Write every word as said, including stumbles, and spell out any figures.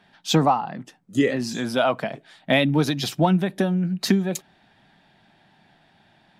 survived. Yes. Is, is okay. And was it just one victim, two victims?